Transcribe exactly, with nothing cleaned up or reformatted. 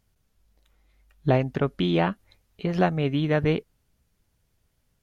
La entropía es la medida de